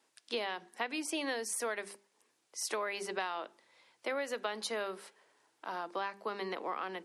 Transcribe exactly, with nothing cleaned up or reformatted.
Yeah. Have you seen those sort of stories about, there was a bunch of uh, black women that were on a